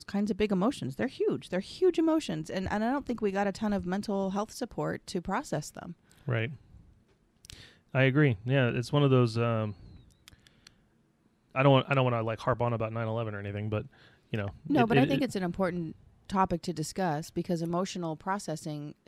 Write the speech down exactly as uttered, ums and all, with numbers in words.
kinds of big emotions. They're huge. They're huge emotions. And, and I don't think we got a ton of mental health support to process them. Right. I agree. Yeah, it's one of those, um, I don't want, I don't want to like harp on about nine eleven or anything, but you know. No, it, but it, I think it, it's an important topic to discuss because emotional processing